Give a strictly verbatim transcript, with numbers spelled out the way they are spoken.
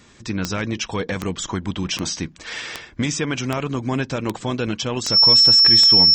na zajedničkoj evropskoj budućnosti. Misija Međunarodnog monetarnog fonda na čelu sa Kostas Krisuom